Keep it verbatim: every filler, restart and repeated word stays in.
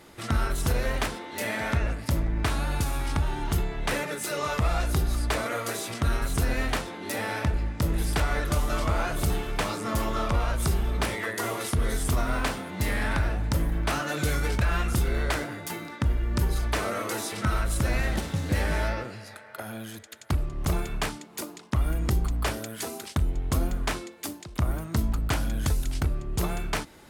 двенадцать лет, это целоваться, скоро восемнадцать лет. Не стоит волноваться, поздно волноваться, никакого смысла нет. Она любит танцы, скоро восемнадцать лет. Какая же ты тупая, тупая, ну какая же ты тупая, тупая, ну какая же ты тупая,